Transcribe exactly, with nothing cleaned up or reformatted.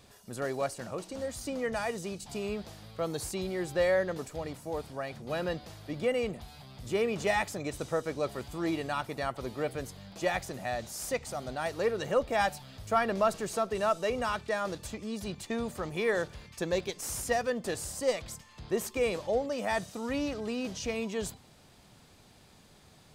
Missouri Western hosting their senior night as each team from the seniors there, number twenty-fourth ranked women. Beginning, Jamie Jackson gets the perfect look for three to knock it down for the Griffins. Jackson had six on the night. Later, the Hillcats trying to muster something up. They knocked down the two, easy two from here to make it seven to six. This game only had three lead changes